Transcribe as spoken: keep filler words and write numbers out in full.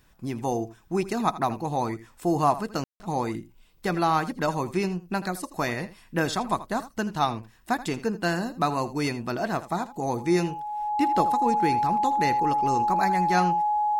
Nhiệm vụ, quy chế hoạt động của hội phù hợp với từng hội, chăm lo giúp đỡ hội viên nâng cao sức khỏe, đời sống vật chất, tinh thần, phát triển kinh tế, bảo vệ quyền và lợi ích hợp pháp của hội viên, tiếp tục phát huy truyền thống tốt đẹp của lực lượng công an nhân dân,